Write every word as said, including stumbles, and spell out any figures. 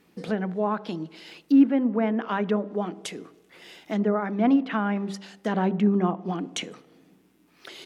discipline of walking, even when I don't want to. And there are many times that I do not want to.